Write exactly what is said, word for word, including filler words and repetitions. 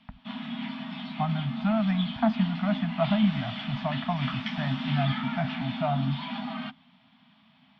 I'm observing passive-aggressive behaviour, the psychologist said in a professional tone.